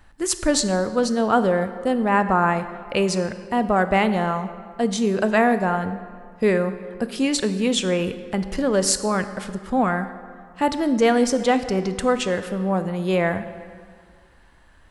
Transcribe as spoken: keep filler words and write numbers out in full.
This prisoner was no other than Rabbi Azer Abarbanel, a Jew of Aragon, who, accused of usury and pitiless scorn for the poor, had been daily subjected to torture for more than a year.